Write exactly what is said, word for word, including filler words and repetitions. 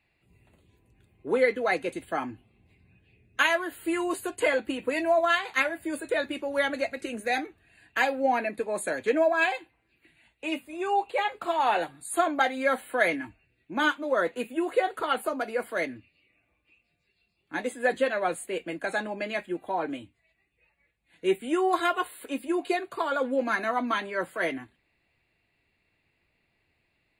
Where do I get it from? I refuse to tell people. You know why? I refuse to tell people where I'm going to get my things them. I want them to go search. You know why? If you can call somebody your friend, mark the word, if you can call somebody your friend, and this is a general statement because I know many of you call me. If you have a, if you can call a woman or a man your friend,